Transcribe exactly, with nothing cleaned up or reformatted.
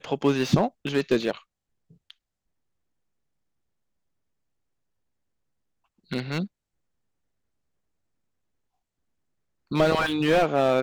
proposition, je vais te dire. Mhm. Manuel Neuer, euh,